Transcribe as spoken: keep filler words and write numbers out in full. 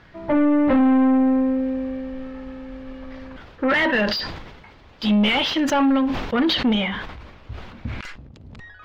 Rabbit, die Märchensammlung und mehr.